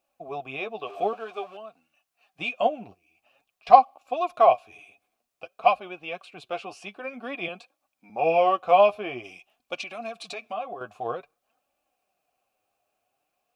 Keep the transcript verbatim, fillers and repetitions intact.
will be able to order the one, the only, chock full of coffee. The coffee with the extra special secret ingredient, more coffee. But you don't have to take my word for it.